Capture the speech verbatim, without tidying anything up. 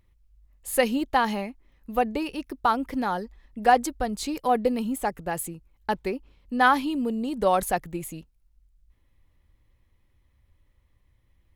ਸਹੀ ਤਾਂ ਹੈ, ਵੱਡੇ ਇੱਕ ਪੰਖ ਨਾਲ ਗੱਜ-ਪੰਛੀ ਉੱਡ ਨਹੀਂ ਸਕਦਾ ਸੀ, ਅਤੇ ਨਾ ਹੀ ਮੁੰਨੀ ਦੌੜ ਸਕਦੀ ਸੀ.